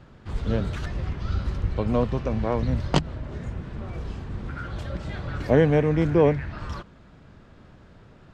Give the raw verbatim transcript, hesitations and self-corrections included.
Ayan. Pag nautot ang baon nun. Ayun, meron din doon.